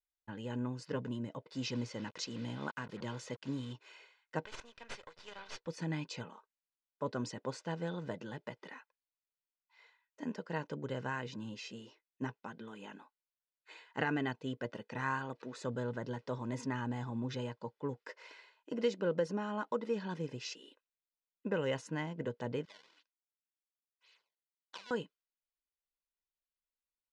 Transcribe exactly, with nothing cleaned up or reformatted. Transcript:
Janu s drobnými obtížemi se napřímil a vydal se k ní. Kapesníkem si otíral spocené čelo. Potom se postavil vedle Petra. Tentokrát to bude vážnější, napadlo Janu. Ramenatý Petr Král působil vedle toho neznámého muže jako kluk, i když byl bezmála o dvě hlavy vyšší. Bylo jasné, kdo tady... Ahoj.